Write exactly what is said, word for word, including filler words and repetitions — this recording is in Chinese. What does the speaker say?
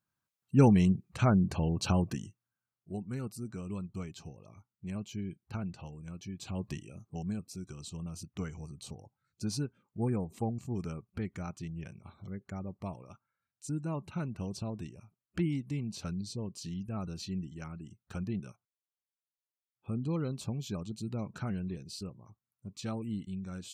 又名探头抄底。我没有资格论对错啦，你要去探头，你要去抄底了，我没有资格说那是对或是错，只是我有丰富的被嘎经验啊，被嘎到爆了，知道探头抄底啊，必定承受极大的心理压力，肯定的。很多人从小就知道看人脸色嘛，那交易应该